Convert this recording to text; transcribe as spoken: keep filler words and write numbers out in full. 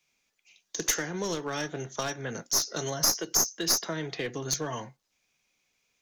The tram will arrive in five minutes, unless this timetable is wrong.